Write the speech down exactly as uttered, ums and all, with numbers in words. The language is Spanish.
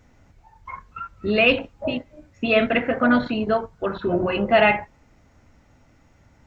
Leipzig siempre fue conocido por su buen carácter.